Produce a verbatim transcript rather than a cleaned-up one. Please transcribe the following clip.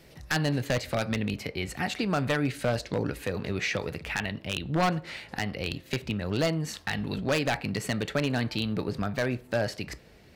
And then the thirty-five millimeter is actually my very first roll of film. It was shot with a Canon A one and a fifty millimeter lens and was way back in December twenty nineteen, but was my very first experience